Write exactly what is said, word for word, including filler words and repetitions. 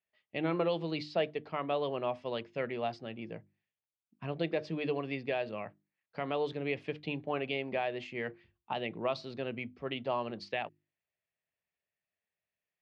And I'm not overly psyched that Carmelo went off for like thirty last night either. I don't think that's who either one of these guys are. Carmelo's going to be a fifteen-point-a-game guy this year. I think Russ is going to be pretty dominant stat.